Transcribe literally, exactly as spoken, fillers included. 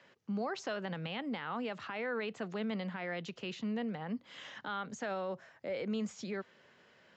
more so than a man now. You have higher rates of women in higher education than men. Um, so it means you're